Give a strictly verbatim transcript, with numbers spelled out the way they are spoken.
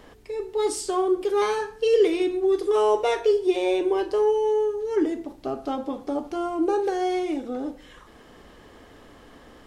Que poisson de gras, il est moudron, mariez-moi donc, les portantins, portantins, ma mère.